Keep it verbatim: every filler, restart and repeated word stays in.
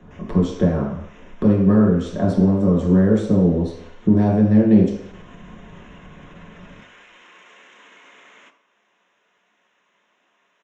or pushed down, but emerged as one of those rare souls who have in their nature